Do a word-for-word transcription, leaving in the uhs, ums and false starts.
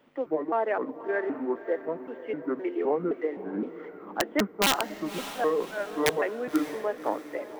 Valoarea lucrării curse susțin milioane de lei. Acesta a susținut mai multe jumătate.